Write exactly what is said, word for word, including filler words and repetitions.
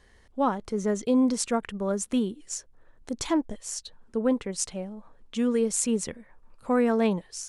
What is as indestructible as these? The Tempest, The Winter's Tale, Julius Caesar, Coriolanus,